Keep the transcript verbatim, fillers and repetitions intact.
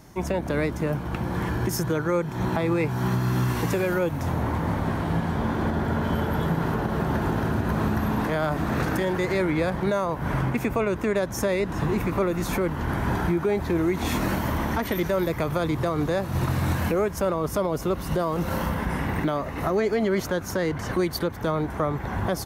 Center right here. This is the road, highway. It's a road. Yeah, it's in the area. Now, if you follow through that side, if you follow this road, you're going to reach actually down like a valley down there. The road somehow, somehow slopes down. Now, when you reach that side, where it slopes down from, that's